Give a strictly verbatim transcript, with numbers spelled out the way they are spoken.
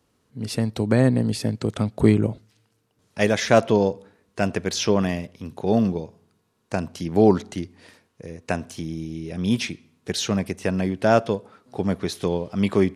mi sento bene, mi sento tranquillo. Hai lasciato tante persone in Congo, tanti volti, eh, tanti amici, persone che ti hanno aiutato, come questo amico di